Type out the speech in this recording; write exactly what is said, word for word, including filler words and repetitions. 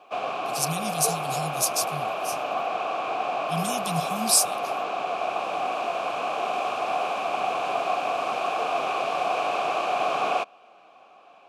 because many of us haven't had this experience. We may have been homesick.